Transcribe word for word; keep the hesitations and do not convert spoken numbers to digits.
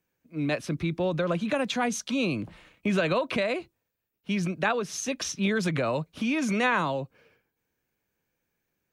met some people. They're like, you got to try skiing. He's like, okay. He's that was six years ago. He is now